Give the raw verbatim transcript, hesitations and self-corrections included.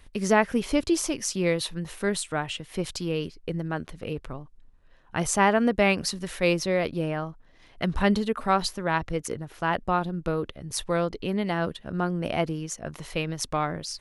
Exactly fifty-six years from the first rush of fifty-eight in the month of April, I sat on the banks of the Fraser at Yale and punted across the rapids in a flat-bottomed boat and swirled in and out among the eddies of the famous bars.